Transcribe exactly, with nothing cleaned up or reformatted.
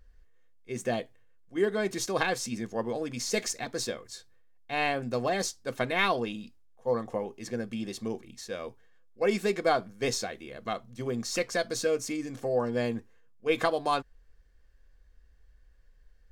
is that we are going to still have season four, but it'll only be six episodes. And the last, the finale, quote unquote, is going to be this movie. So what do you think about this idea, about doing six episodes season four and then wait a couple months?